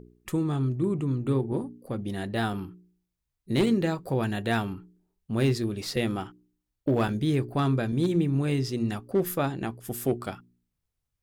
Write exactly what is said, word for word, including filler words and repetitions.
Tuma mdudu mdogo kwa binadamu. Nenda kwa wanadamu, mwezi ulisema, uambie kwamba mimi mwezi ninakufa na kufufuka.